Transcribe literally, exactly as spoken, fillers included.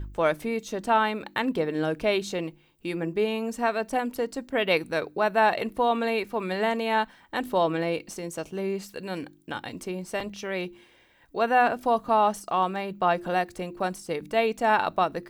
For a future time and given location, human beings have attempted to predict the weather informally for millennia and formally since at least the nineteenth century. Weather forecasts are made by collecting quantitative data about the